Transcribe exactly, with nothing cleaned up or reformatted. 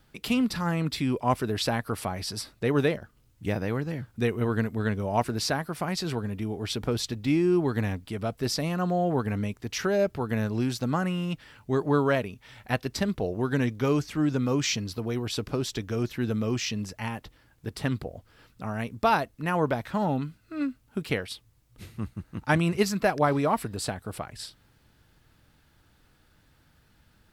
it came time to offer their sacrifices. They were there. Yeah, they were there. They, we're gonna we're gonna go offer the sacrifices. We're gonna do what we're supposed to do. We're gonna give up this animal. We're gonna make the trip. We're gonna lose the money. We're we're ready. At the temple, we're gonna go through the motions the way we're supposed to go through the motions at the temple. All right, but now we're back home. Hmm, who cares? I mean, isn't that why we offered the sacrifice?